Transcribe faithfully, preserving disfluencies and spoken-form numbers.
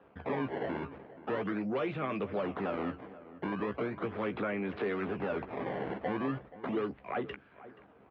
Probably right on the white line. You don't think the white line is there as a gap? I,